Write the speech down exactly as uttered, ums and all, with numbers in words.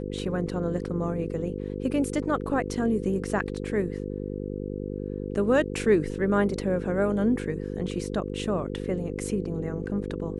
she went on a little more eagerly, Higgins did not quite tell you the exact truth. The word truth reminded her of her own untruth, and she stopped short, feeling exceedingly uncomfortable.